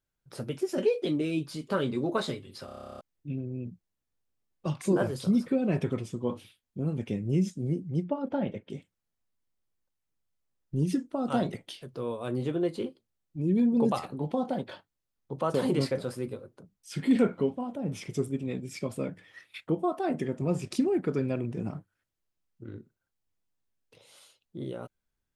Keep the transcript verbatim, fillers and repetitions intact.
さ、別にさ、れいてんれいいち単位で動かしたらいいのにさ、うん。あ、そうだ。なぜさ、気に食わないところそこ。なんだっけ にじゅう、にパーセント単位だっけ にじゅっパーセント 単あ、位だっえっけ と、あ、にじゅうぶんの いち?に 分のいちか。ごパーセント 単位か。ごパーセント 単位そう、でなしんか調か、整できなかった。食料ごパーセント単位でしか調整できないんで、しかもさ、ごパーセント単位とかってマジでキモいことになるんだよな。うん。いや、